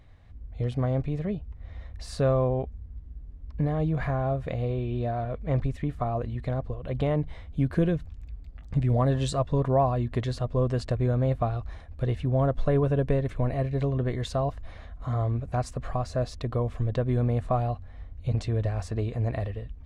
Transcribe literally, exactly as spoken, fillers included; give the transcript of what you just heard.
here's my M P three. So now you have a uh, M P three file that you can upload. Again, you could have, if you wanted to just upload raw, you could just upload this W M A file. But if you want to play with it a bit, if you want to edit it a little bit yourself, um, that's the process to go from a W M A file into Audacity and then edit it.